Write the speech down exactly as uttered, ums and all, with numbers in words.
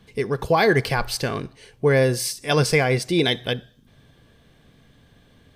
it required a capstone, whereas L S A I S D, and I, I